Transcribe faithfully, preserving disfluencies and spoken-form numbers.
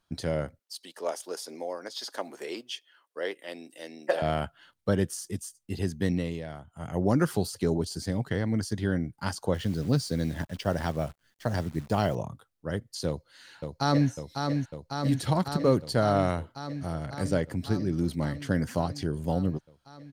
to speak less, listen more, and it's just come with age, right? And and uh, but it's it's it has been a uh, a wonderful skill, which is saying, okay, I'm going to sit here and ask questions and listen and, and try to have a try to have a good dialogue, right? So, so um, so, um, so, um, you talked um, about uh, um, uh, as I completely lose my train of thoughts here, vulnerable. Um,